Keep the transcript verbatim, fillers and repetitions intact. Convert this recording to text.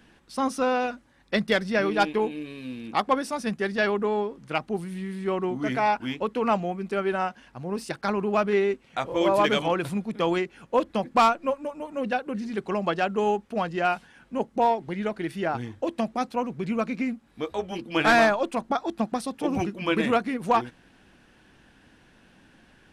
sens interdit à yato à quoi sens interdit à yodo drapeau vivi yodo kaka otona mo bintrabena amoro siakalo do wabe wabe le funu kutawe autant pas no no no no ja do di le colomba ja do pondia no po gbediro ke le fia autant pas trop do gbediro kiki mais au bon kumane eh autant pas autant pas so trop do gbediro kiki voix